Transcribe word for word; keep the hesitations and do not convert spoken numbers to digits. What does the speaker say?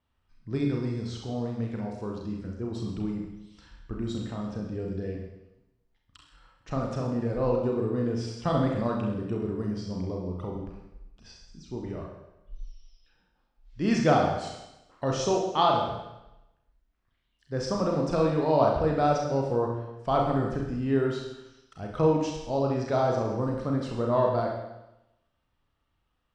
leading the league in scoring, making all first defense. There was some dweeb producing content the other day trying to tell me that, oh, Gilbert Arenas, trying to make an argument that Gilbert Arenas is on the level of Kobe. This, this is where we are. These guys are so out of it that some of them will tell you, oh, I played basketball for five hundred fifty years. I coached all of these guys. I was running clinics for Red Auerbach.